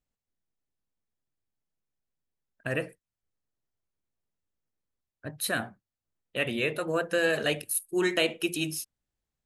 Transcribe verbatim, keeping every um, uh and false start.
अरे अच्छा। यार ये तो बहुत लाइक स्कूल टाइप की चीज